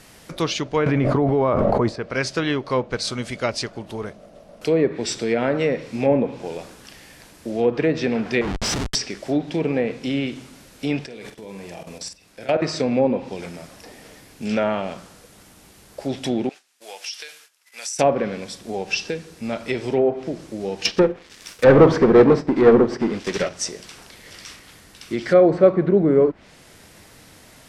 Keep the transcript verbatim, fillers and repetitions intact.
tošću pojedinih krugova koji se predstavljaju kao personifikacija kulture. To je postojanje monopola u određenom delu srpske kulturne i intelektualne javnosti. Radi se o monopolima na kulturu uopšte, na savremenost uopšte, na Evropu uopšte, evropske vrednosti i evropske integracije. I kao u svakoj drugoj